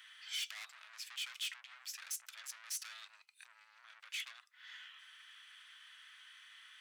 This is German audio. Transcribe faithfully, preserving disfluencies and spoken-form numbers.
Start eines Wirtschaftsstudiums, die ersten drei Semester in, in meinem Bachelor.